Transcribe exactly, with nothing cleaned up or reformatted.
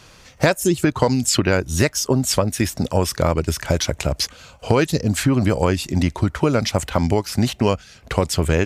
Herzlich willkommen zu der sechsundzwanzigsten Ausgabe des Culture Clubs. Heute entführen wir euch in die Kulturlandschaft Hamburgs, nicht nur Tor zur Welt,